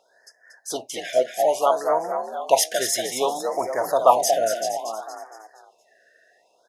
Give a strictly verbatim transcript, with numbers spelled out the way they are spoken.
sind die Hauptversammlung, das Präsidium und der Verbandsrat.